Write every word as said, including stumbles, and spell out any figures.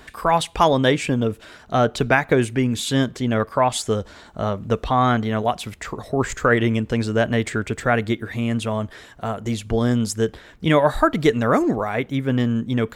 cross-pollination of uh, tobaccos being sent, you know, across the uh, the pond, you know, lots of tr- horse trading and things of that nature to try to get your hands on uh, these blends that, you know, are hard to get in their own right, even in, you know,